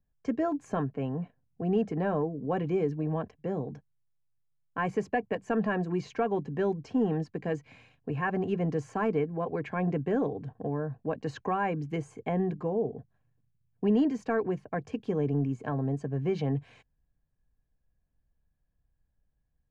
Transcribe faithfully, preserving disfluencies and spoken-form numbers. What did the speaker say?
To build something, we need to know what it is we want to build. I suspect that sometimes we struggle to build teams because we haven't even decided what we're trying to build or what describes this end goal. We need to start with articulating these elements of a vision